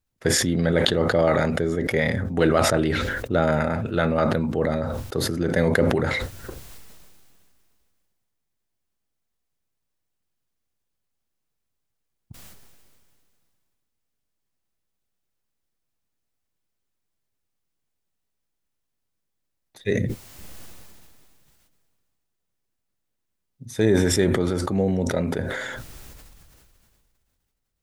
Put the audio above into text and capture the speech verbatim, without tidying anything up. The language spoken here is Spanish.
Pues sí, me la quiero acabar antes de que vuelva a salir la, la nueva temporada. Entonces le tengo que apurar. Sí, sí, sí, sí, pues es como un mutante.